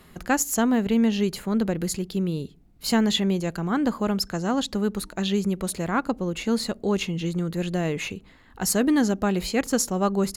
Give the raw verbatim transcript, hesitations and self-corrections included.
Подкаст «Самое время жить» Фонда борьбы с лейкемией. Вся наша медиакоманда хором сказала, что выпуск о жизни после рака получился очень жизнеутверждающий. Особенно запали в сердце слова гостя